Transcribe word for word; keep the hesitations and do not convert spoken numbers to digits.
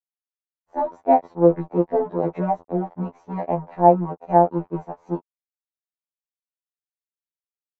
Some steps will be taken to address both next year and time will tell if they succeed.